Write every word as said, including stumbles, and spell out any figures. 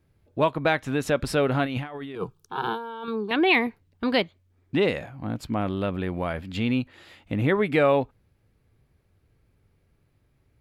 Welcome back to this episode, honey. How are you? Um, I'm there. I'm good. Yeah, well, that's my lovely wife, Jeannie. And here we go.